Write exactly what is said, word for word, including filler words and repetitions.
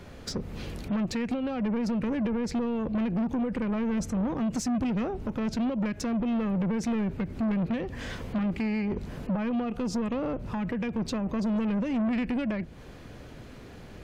మన చేతిలోనే ఆ డివైస్ ఉంటుంది. డివైస్లో మన గ్లూకోమీటర్ ఎలా వేస్తామో అంత సింపుల్గా ఒక చిన్న బ్లడ్ శాంపిల్ డివైస్లో పెట్టిన వెంటనే మనకి బయోమార్కర్స్ ద్వారా హార్ట్ అటాక్ వచ్చే అవకాశం ఉందో లేదా ఇమ్మీడియట్గా డై